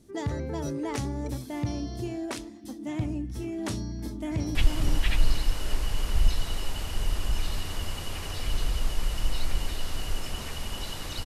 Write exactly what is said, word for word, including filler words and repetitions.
Love, love, love, thank you, thank you, thank you.